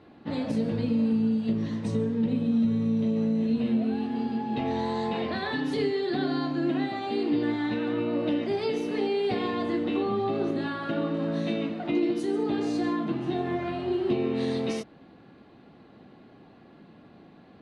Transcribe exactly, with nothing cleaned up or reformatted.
To me, to me, I learned to love the rain now. This me as it falls down, due to wash out the pain.